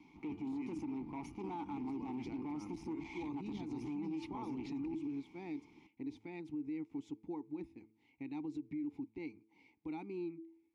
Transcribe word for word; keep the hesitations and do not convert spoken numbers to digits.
Pet minuta sa mojim gostima, a moji današnji gosti su Nataša Gvozdenović, pozorišna kritičarka. And his fans were there for support with him, and that was a beautiful thing. But I mean,